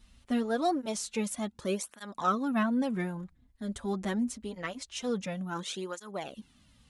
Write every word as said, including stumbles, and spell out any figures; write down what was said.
Their little mistress had placed them all around the room and told them to be nice children while she was away.